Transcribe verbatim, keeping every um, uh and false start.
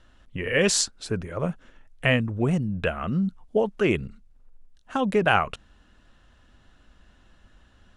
"Yes," said the other. "And when done, what then? How get out?"